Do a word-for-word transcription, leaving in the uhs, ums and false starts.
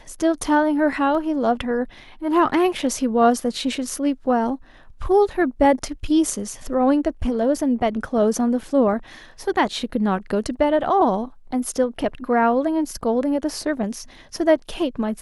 still telling her how he loved her and how anxious he was that she should sleep well, pulled her bed to pieces, throwing the pillows and bedclothes on the floor so that she could not go to bed at all, and still kept growling and scolding at the servants so that Kate might